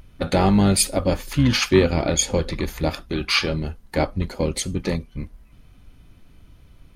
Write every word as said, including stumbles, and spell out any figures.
Damals aber viel schwerer als heutige Flachbildschirme, gab Nicole zu bedenken.